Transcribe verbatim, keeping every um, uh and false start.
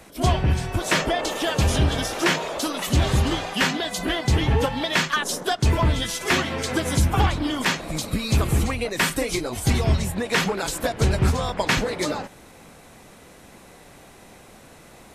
And stinging them. See all these niggas when I step in the club, I'm bringing them.